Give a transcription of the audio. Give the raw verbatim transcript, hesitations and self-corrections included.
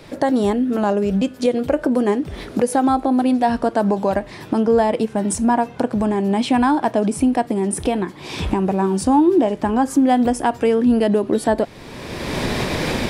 Pertanian melalui Ditjen Perkebunan bersama pemerintah Kota Bogor menggelar event Semarak Perkebunan Nasional atau disingkat dengan Skena yang berlangsung dari tanggal sembilan belas April hingga dua puluh satu